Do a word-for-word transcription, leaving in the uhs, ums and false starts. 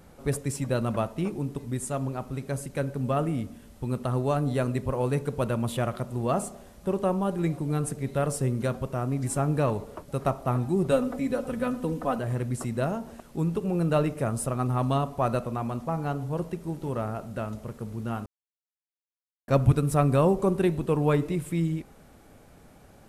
pestisida nabati untuk bisa mengaplikasikan kembali pengetahuan yang diperoleh kepada masyarakat luas, terutama di lingkungan sekitar, sehingga petani di Sanggau tetap tangguh dan tidak tergantung pada herbisida untuk mengendalikan serangan hama pada tanaman pangan, hortikultura, dan perkebunan. Kabupaten Sanggau, kontributor Y T V.